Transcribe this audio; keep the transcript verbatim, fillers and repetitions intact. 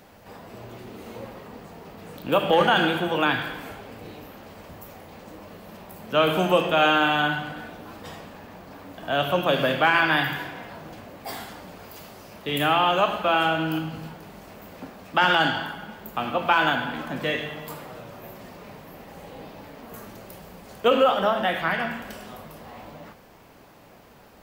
Gấp bốn lần cái khu vực này. Rồi khu vực không phẩy bảy ba này thì nó gấp uh, ba lần, khoảng gấp ba lần thằng trên. Ước lượng thôi, đại khái thôi.